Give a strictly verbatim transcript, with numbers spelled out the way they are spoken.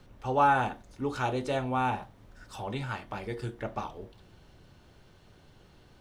เพราะว่าลูกค้าได้แจ้งว่าของที่หายไปก็คือกระเป๋า